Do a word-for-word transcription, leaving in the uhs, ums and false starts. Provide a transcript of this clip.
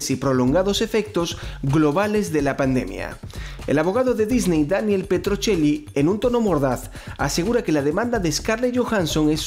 y prolongados efectos globales de la pandemia. El abogado de Disney, Daniel Petrocelli, en un tono mordaz, asegura que la demanda de Scarlett Johansson es